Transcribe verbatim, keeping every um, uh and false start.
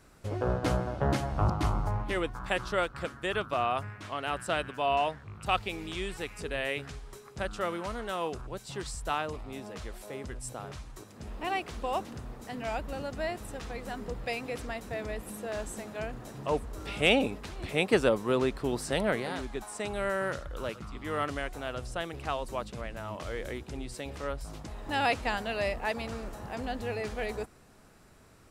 Here with Petra Kvitova on Outside the Ball, talking music today. Petra, we want to know, what's your style of music, your favorite style? I like pop and rock a little bit. So, for example, Pink is my favorite uh, singer. Oh, Pink! Pink is a really cool singer, yeah. Are you a good singer? Like, if you were on American Idol, if Simon Cowell's watching right now, are, are you, can you sing for us? No, I can't really. I mean, I'm not really very good.